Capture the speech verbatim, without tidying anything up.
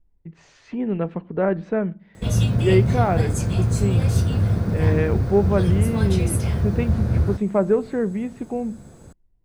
medicina na faculdade, sabe? E aí, cara, tipo assim, é, o povo ali, você tem que, tipo assim, fazer o serviço e com,